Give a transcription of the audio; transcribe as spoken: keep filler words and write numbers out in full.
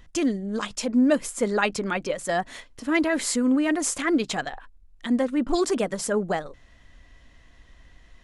Delighted, most delighted, my dear sir, to find how soon we understand each other, and that we pull together so well.